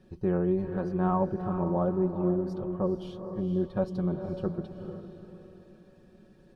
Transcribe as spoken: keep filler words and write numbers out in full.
theory has now become a widely used approach in New Testament interpretation.